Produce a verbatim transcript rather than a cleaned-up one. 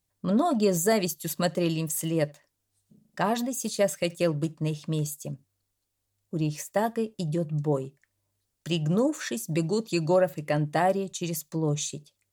Многие с завистью смотрели им вслед. Каждый сейчас хотел быть на их месте. У Рейхстага идет бой. Пригнувшись, бегут Егоров и Кантария через площадь.